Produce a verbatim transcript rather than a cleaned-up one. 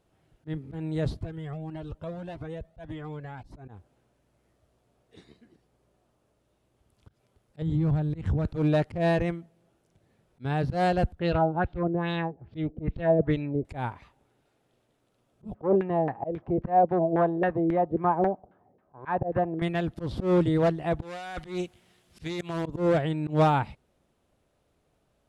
ممن يستمعون القول فيتبعون أحسنه. أيها الإخوة الأكارم، ما زالت قراءتنا في كتاب النكاح، وقلنا الكتاب هو الذي يجمع عددا من الفصول والأبواب في موضوع واحد.